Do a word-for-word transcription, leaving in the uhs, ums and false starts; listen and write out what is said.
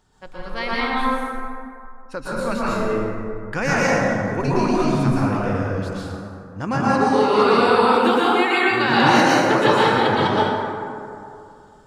ありがとうございます。さあ続きましてガヤヤゴリゴリさんからいただきました。名前は